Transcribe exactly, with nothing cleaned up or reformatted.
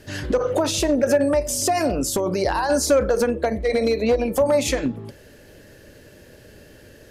The question doesn't make sense, so the answer doesn't contain any real information.